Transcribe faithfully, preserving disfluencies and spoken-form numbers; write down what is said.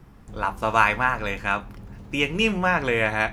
หลับสบายมากเลยครับเตียงนิ่มมากเลยฮะ